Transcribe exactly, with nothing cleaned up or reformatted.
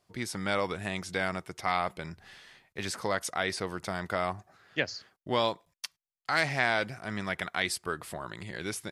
piece of metal that hangs down at the top and it just collects ice over time, Kyle? Yes. Well, I had, I mean, like an iceberg forming here. This thing,